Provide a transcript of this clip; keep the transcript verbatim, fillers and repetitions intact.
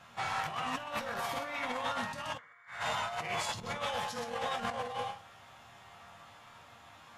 Another three-run double. It's twelve to one.